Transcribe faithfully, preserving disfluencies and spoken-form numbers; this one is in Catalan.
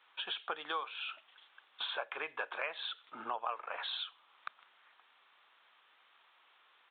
és perillós. Secret de tres no val res.